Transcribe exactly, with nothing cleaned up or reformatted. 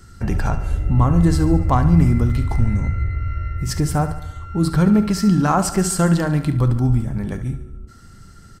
दिखा, मानो जैसे वो पानी नहीं बल्कि खून हो। इसके साथ उस घर में किसी लाश के सड़ जाने की बदबू भी आने लगी।